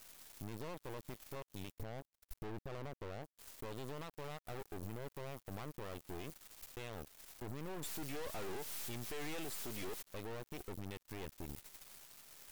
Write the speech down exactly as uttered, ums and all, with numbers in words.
নিজৰ চলচ্চিত্ৰত লিখা, পৰিচালনা কৰা, প্ৰযোজনা কৰা আৰু অভিনয় কৰাৰ সমান্তৰালকৈ তেওঁ কোহিনুৰ ষ্টুডিঅ' আৰু ইম্পেৰিয়েল ষ্টুডিঅ'ত এগৰাকী অভিনেত্ৰী আছিল।